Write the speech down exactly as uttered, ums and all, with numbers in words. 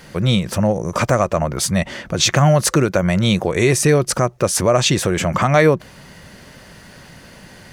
にその方々のですね時間を作るためにこう衛星を使った素晴らしいソリューションを考えよう。